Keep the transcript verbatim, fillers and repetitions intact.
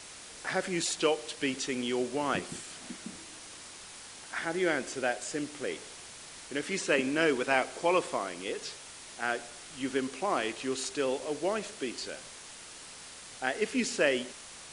Have you stopped beating your wife? How do you answer that simply? You know, if you say no without qualifying it, uh, you've implied you're still a wife beater. Uh, if you say